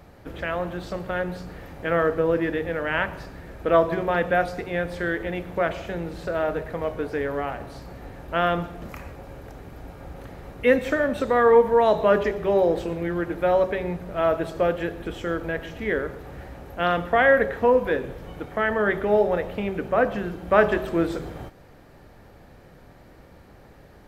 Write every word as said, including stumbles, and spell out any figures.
Challenges sometimes in our ability to interact, but I'll do my best to answer any questions uh, that come up as they arise. Um, in terms of our overall budget goals, when we were developing uh, this budget to serve next year, um, prior to COVID, the primary goal when it came to budget, budgets was